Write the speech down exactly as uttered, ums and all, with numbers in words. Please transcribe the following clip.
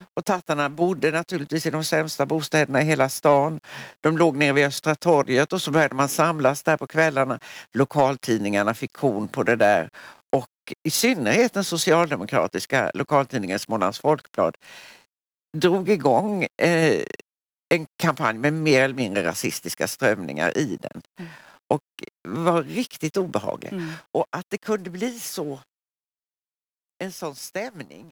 Och tattarna bodde naturligtvis i de sämsta bostäderna i hela stan. De låg nere vid Östra torget och så började man samlas där på kvällarna. Lokaltidningarna fick kon på det där. Och i synnerhet den socialdemokratiska lokaltidningen Smålands Folkblad drog igång eh, en kampanj med mer eller mindre rasistiska strömningar i den. Mm. Och var riktigt obehaglig. Mm. Och att det kunde bli så en sån stämning